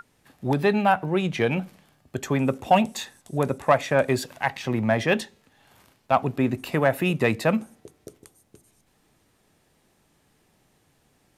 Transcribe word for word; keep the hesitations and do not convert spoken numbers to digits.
Within that region, between the point where the pressure is actually measured, that would be the Q F E datum,